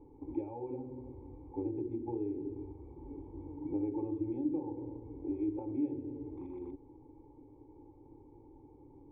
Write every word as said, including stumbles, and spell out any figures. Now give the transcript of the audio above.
que ahora, con este tipo de, de reconocimiento, eh, también